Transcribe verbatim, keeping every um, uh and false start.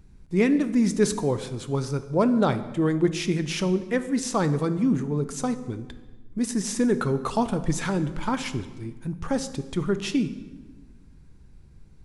The end of these discourses was that one night during which she had shown every sign of unusual excitement, Missus Sinico caught up his hand passionately and pressed it to her cheek.